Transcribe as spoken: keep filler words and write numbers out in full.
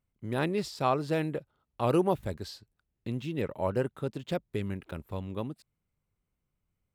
میانہِِ سالز and aroma فیگِس اِنجیٖر آرڈرٕ خٲطرٕ چھا پیمیٚنٹ کنفٔرم گٔمٕژ؟